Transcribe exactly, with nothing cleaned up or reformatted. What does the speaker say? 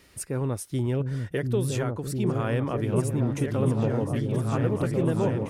nastínil, jak to s žákovským hájem a věhlasným učitelem mohlo být, a nebo taky nemohlo.